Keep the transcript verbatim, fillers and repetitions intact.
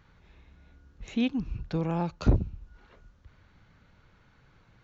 фильм дурак